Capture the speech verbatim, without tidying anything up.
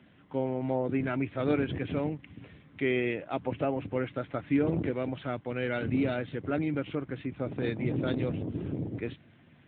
como dinamizadores que son, que apostamos por esta estación, que vamos a poner al día ese plan inversor que se hizo hace diez años, que es